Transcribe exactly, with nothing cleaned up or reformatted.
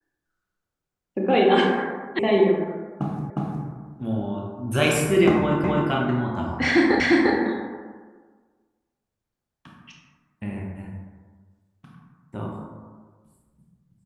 すごいな。痛いよ。もう、材質で思い浮かんでもうたわ。えーっと、